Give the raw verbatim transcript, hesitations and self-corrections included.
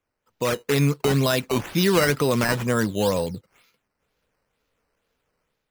But in, in like a theoretical imaginary world,